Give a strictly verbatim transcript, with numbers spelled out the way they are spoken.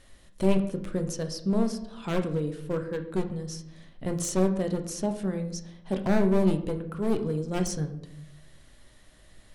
thanked the princess most heartily for her goodness, and said that its sufferings had already been greatly lessened.